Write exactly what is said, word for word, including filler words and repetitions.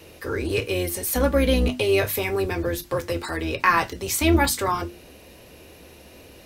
Gregory is celebrating a family member's birthday party at the same restaurant